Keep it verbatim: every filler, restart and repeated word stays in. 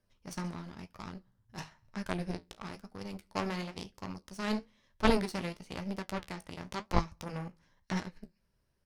ja samaan aikaan äh, aika lyhyt aika, kuitenkin kolme neljä viikkoa, mutta sain paljon kyselyitä siitä, mitä podcastille on tapahtunut. Äh,